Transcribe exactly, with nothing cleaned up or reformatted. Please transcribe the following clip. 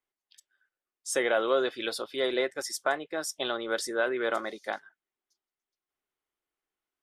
Se graduó de Filosofía y Letras Hispánicas en la Universidad Iberoamericana.